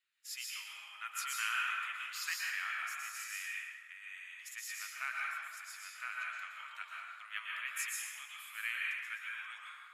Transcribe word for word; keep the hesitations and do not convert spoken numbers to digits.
sito nazionale che non sempre ha le stesse, eh, gli stessi vantaggi, gli stessi vantaggi, talvolta troviamo prezzi molto differenti tra di loro.